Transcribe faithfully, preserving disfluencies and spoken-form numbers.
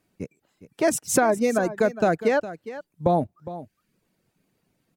Qu'est-ce qui s'en vient dans le cas de Tocchet? Bon, bon.